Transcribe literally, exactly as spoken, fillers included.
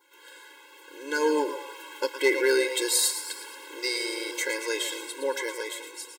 No update really, just the translations, more translations.